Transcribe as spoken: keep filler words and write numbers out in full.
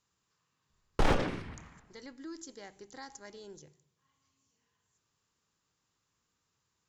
да люблю тебя петра творенье